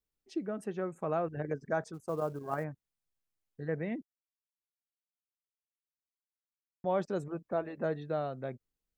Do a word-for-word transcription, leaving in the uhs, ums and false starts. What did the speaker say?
Antigão, você já ouviu falar, o Resgate do Soldado Ryan. Ele é bem. Mostra as brutalidades da, da...